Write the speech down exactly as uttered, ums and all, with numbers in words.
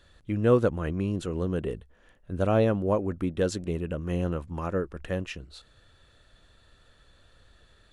You know that my means are limited, and that I am what would be designated a man of moderate pretensions.